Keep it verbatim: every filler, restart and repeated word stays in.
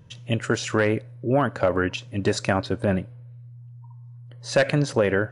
interest rate, warrant coverage, and discounts if any. Seconds later,